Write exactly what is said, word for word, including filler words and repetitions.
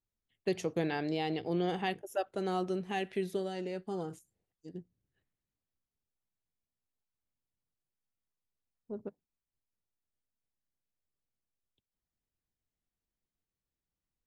de çok önemli. Yani onu her kasaptan aldığın her pirzolayla yapamazsın. Yani. Tabii.